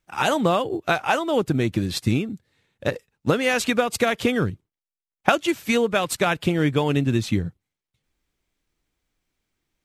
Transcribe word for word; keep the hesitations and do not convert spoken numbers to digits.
I don't know. I, I don't know what to make of this team. Uh, let me ask you about Scott Kingery. How'd you feel about Scott Kingery going into this year?